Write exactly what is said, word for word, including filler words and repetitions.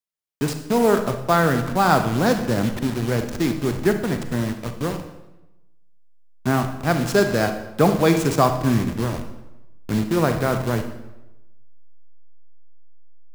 This pillar of fire and cloud led them to the Red Sea, to a different experience of growth. Now, having said that, don't waste this opportunity to grow. When you feel like God's right